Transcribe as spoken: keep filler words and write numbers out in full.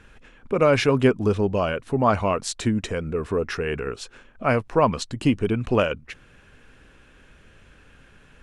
But I shall get little by it, for my heart's too tender for a trader's. I have promised to keep it in pledge.